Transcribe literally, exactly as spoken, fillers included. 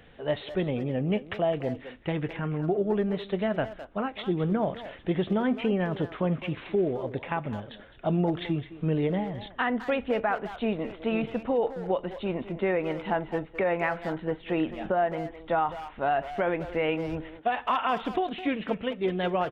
they're spinning, you know, Nick Clegg and David Cameron were all in this together. Well, actually we're not, because nineteen out of twenty-four of the cabinet are multi-millionaires. And briefly about the students, do you support what the students are doing in terms of going out onto the streets, burning stuff, uh, throwing things? I, I support the students completely in their right